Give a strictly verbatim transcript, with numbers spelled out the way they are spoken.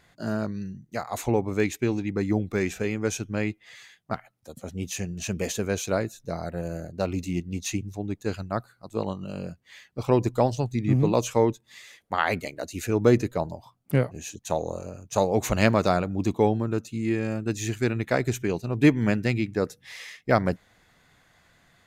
Um, ja, afgelopen week speelde hij bij Jong P S V een wedstrijd mee. Maar dat was niet zijn, zijn beste wedstrijd. Daar, uh, daar liet hij het niet zien, vond ik, tegen N A C. Had wel een, uh, een grote kans nog, die hij mm-hmm. op de lat schoot. Maar ik denk dat hij veel beter kan nog. Ja. Dus het zal, uh, het zal ook van hem uiteindelijk moeten komen dat hij, uh, dat hij zich weer in de kijker speelt. En op dit moment denk ik dat ja, met